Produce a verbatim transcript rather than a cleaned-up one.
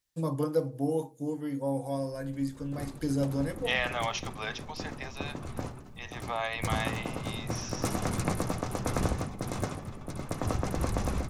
Uma banda boa, cover, igual rola lá de vez em quando, mais pesadona é bom. É, não, acho que o Blood com certeza ele vai mais.